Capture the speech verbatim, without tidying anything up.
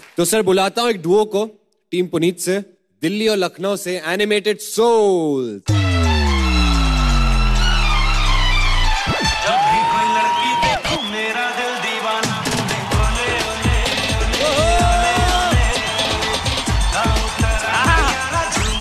तो सर बुलाता हूं एक डुओ को, टीम पुनीत से, दिल्ली और लखनऊ से, एनिमेटेड सोल।